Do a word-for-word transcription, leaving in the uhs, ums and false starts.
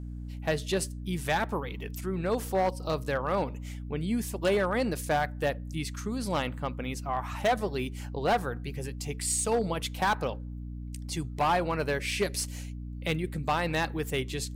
has just evaporated through no fault of their own. When you th- layer in the fact that these cruise line companies are heavily levered because it takes so much capital to buy one of their ships, and you combine that with a just